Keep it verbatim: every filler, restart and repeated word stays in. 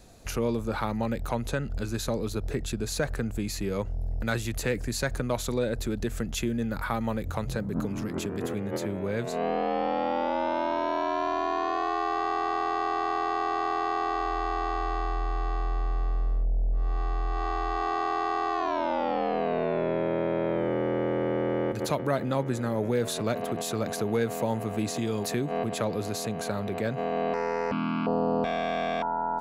control of the harmonic content, as this alters the pitch of the second V C O, and as you take the second oscillator to a different tuning, that harmonic content becomes richer between the two waves. The top right knob is now a wave select, which selects the waveform for V C O two, which alters the sync sound again.